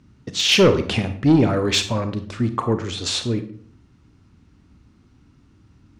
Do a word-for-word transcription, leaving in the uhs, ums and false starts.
"It surely can't be," I responded, three-quarters asleep.